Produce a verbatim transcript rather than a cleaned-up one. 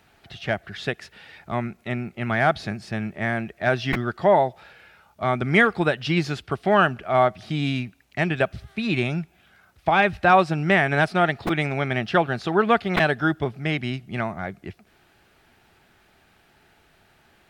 to chapter six um, in, in my absence. And, and as you recall, uh, the miracle that Jesus performed, uh, he ended up feeding five thousand men, and that's not including the women and children. So we're looking at a group of maybe, you know, I, if